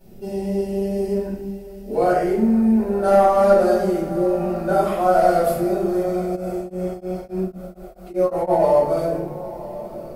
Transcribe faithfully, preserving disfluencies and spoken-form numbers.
وإن عليكم لحافظين كراما